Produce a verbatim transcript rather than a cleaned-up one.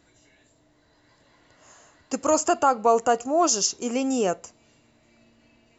ты просто так болтать можешь или нет